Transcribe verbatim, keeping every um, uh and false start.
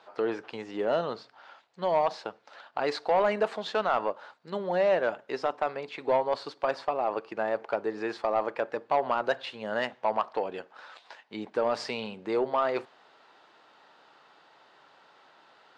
quatorze, quinze anos, nossa, a escola ainda funcionava. Não era exatamente igual nossos pais falavam, que na época deles eles falavam que até palmada tinha, né? Palmatória. Então, assim, deu uma